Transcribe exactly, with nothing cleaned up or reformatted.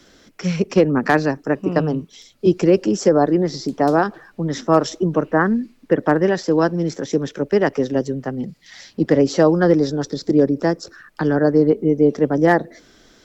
que, que en ma casa, pràcticament. Mm. I crec que aquest barri necessitava un esforç important per part de la seva administració més propera, que és l'Ajuntament. I per això una de les nostres prioritats a l'hora de, de, de treballar